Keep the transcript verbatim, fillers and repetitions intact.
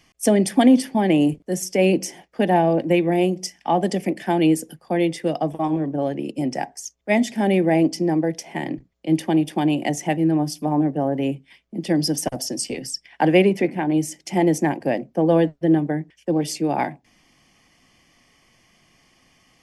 So in twenty twenty, the state put out, they ranked all the different counties according to a vulnerability index. Branch County ranked number ten in twenty twenty as having the most vulnerability in terms of substance use. Out of eighty-three counties, ten is not good. The lower the number, the worse you are.